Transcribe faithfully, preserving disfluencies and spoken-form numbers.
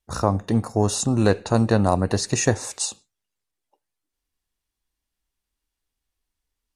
prangt in großen Lettern der Name des Geschäfts.